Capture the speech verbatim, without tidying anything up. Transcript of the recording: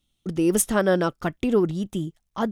ದೇವಸ್ಥಾನನ ಕಟ್ಟಿರೋ ರೀತಿ